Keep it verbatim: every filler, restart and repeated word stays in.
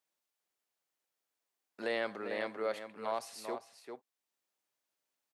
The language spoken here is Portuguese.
Lembro, lembro. Eu acho que, nossa, se eu, se eu